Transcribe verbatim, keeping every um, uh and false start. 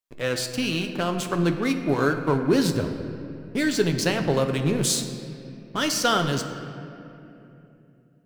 S T comes from the Greek word for wisdom. Here's an example of it in use. My son is